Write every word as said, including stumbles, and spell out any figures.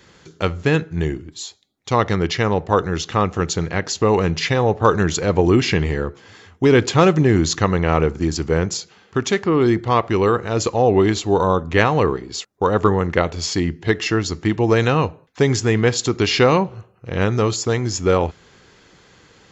Event news. Talking the Channel Partners Conference and Expo and Channel Partners Evolution here. We had a ton of news coming out of these events. Particularly popular, as always, were our galleries, where everyone got to see pictures of people they know, things they missed at the show, and those things they'll